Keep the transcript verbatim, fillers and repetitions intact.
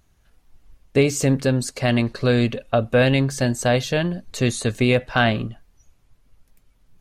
These symptoms can include a burning sensation to severe pain.